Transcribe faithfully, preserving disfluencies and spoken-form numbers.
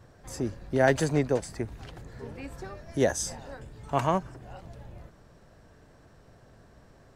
See, yeah, I just need those two. These two? Yes. Sure. Uh-huh.